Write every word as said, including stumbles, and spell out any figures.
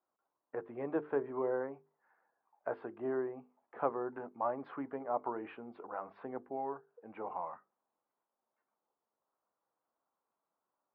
At the end of February, Asagiri covered minesweeping operations around Singapore and Johor.